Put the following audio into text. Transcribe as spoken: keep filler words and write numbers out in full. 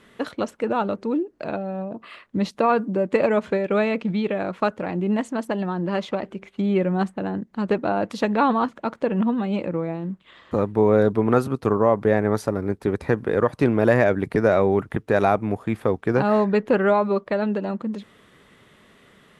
تخلص كده على طول. آه، مش تقعد تقرا في رواية كبيرة فترة. يعني دي الناس مثلا اللي ما عندهاش وقت كتير مثلا هتبقى تشجعهم أك- اكتر ان هم يقروا يعني. طب وبمناسبة الرعب، يعني مثلا انت بتحب روحتي الملاهي قبل كده او ركبتي العاب مخيفة وكده؟ او بيت الرعب والكلام ده، لو ما كنتش